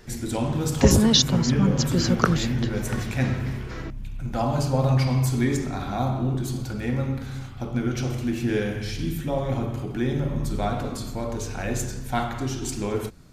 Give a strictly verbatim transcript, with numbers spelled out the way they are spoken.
Das nicht, dass man es besser gruselt. Und damals war dann schon zu lesen, aha, oh, das Unternehmen hat eine wirtschaftliche Schieflage, hat Probleme und so weiter und so fort. Das heißt, faktisch, es läuft